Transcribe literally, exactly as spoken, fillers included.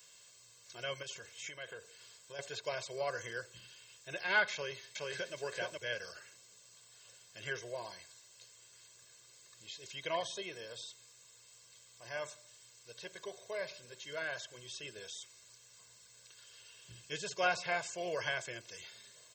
I know Mister Shoemaker left this glass of water here, and it actually, actually couldn't have worked out better. And here's why. If you can all see this, I have the typical question that you ask when you see this. Is this glass half full or half empty?